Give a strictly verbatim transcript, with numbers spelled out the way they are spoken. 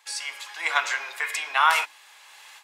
Received three hundred fifty-nine.